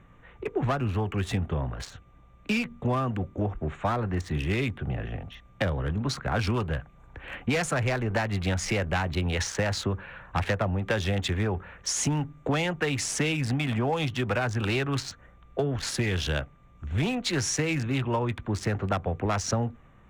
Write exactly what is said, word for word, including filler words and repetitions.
e por vários outros sintomas. E quando o corpo fala desse jeito, minha gente, é hora de buscar ajuda. E essa realidade de ansiedade em excesso afeta muita gente, viu? cinquenta e seis milhões de brasileiros, ou seja, vinte e seis vírgula oito por cento da população,